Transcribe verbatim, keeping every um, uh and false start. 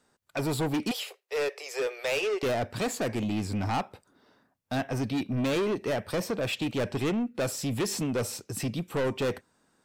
Also so wie ich äh, diese Mail der Erpresser gelesen habe, äh, also die Mail der Erpresser, da steht ja drin, dass sie wissen, dass C D Projekt